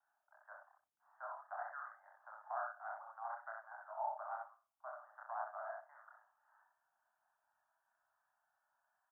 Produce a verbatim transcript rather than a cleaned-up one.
so staggering and so smart. I was not expecting that at all, but I'm pleasantly surprised by that too.